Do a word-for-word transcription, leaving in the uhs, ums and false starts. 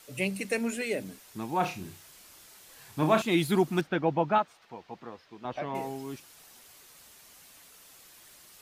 Dzięki temu żyjemy. No właśnie. No właśnie i zróbmy z tego bogactwo po prostu. Naszą